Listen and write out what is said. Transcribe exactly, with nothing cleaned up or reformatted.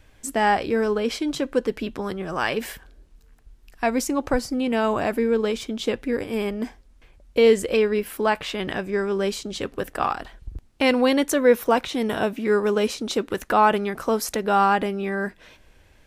is that your relationship with the people in your life, every single person you know, every relationship you're in, is a reflection of your relationship with God. And when it's a reflection of your relationship with God and you're close to God and you're